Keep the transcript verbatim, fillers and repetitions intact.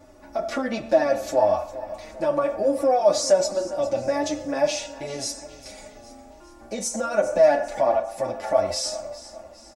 a pretty bad flaw. Now, my overall assessment of the Magic Mesh is it's not a bad product for the price.